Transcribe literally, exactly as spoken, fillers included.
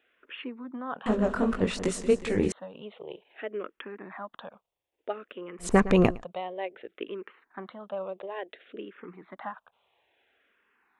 She would not have accomplished this victory so easily had not Toto helped her, barking and snapping at the bare legs of the imps until they were glad to flee from his attack.